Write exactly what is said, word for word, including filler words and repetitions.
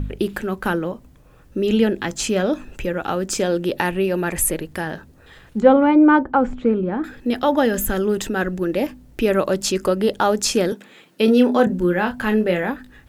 ik nokalo milion achiel piero auchiel gi ariyo mar sirikal. Jolweny mag Australia ne ogoyo salut mar bunde piero ochiko gi auchiel e nyim od bura Canberra